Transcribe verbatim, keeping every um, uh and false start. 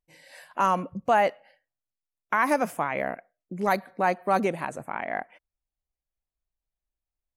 Um, but I have a fire, like, like Raghib has a fire.